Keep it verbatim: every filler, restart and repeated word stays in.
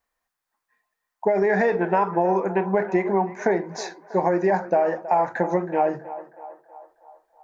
Gwelir hyn yn aml yn enwedig mewn print, gyhoeddiadau a cyfryngau.